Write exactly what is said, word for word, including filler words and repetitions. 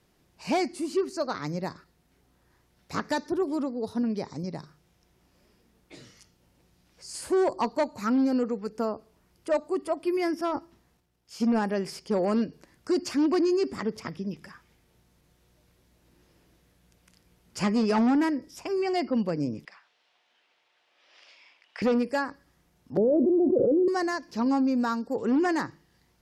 해 주십소가 아니라 바깥으로 그러고 하는 게 아니라 수억억 광년으로부터 쫓고 쫓기면서 진화를 시켜온 그 장본인이 바로 자기니까. 자기 영원한 생명의 근본이니까. 그러니까 모든 것이 얼마나 경험이 많고 얼마나